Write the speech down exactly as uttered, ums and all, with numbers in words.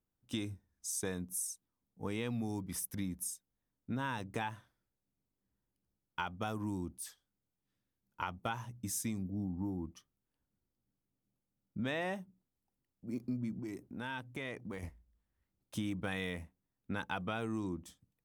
Ke Saint Onyemobi Street na-aga Aba Road, Aba Isingwu Road. Mee mgbigbe n'aka ekpe ka ịbanye na Aba Road